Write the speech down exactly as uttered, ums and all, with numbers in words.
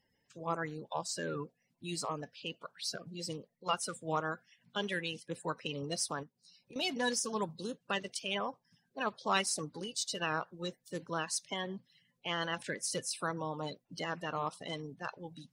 water you also use on the paper. So I'm using lots of water underneath before painting this one. You may have noticed a little bloop by the tail. I'm going to apply some bleach to that with the glass pen, and after it sits for a moment, dab that off, and that will be